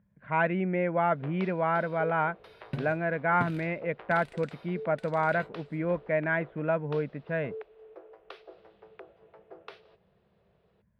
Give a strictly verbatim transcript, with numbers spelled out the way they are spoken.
खाड़ी मे वा भीड़-भाड़ बला लंगरगाह मे एकटा छोटकी पतवारक उपयोग कयनाइ सुलभ होइत छै